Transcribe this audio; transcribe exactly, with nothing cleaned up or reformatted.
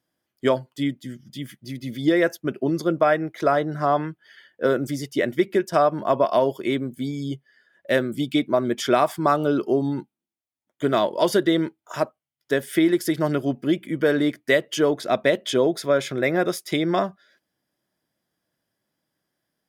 ja, die, die, die, die, die wir jetzt mit unseren beiden Kleinen haben, äh, und wie sich die entwickelt haben, aber auch eben, wie, ähm, wie geht man mit Schlafmangel um. Genau. Außerdem hat der Felix sich noch eine Rubrik überlegt, Dad Jokes are Bad Jokes, war ja schon länger das Thema.